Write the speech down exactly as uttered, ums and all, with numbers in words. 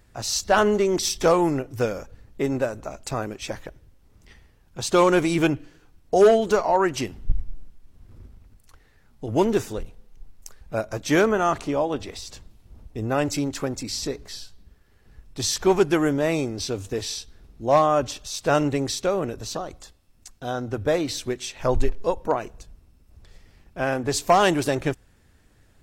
a standing stone there in that, that time at Shechem. A stone of even older origin. Well, wonderfully, uh, a German archaeologist in nineteen twenty-six discovered the remains of this large standing stone at the site and the base which held it upright. And this find was then confirmed.